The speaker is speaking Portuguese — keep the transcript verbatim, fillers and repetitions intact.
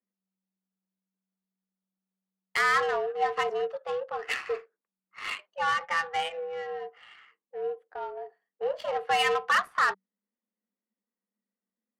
Ah, não, já faz muito tempo que eu acabei minha, minha escola. Mentira, foi ano passado.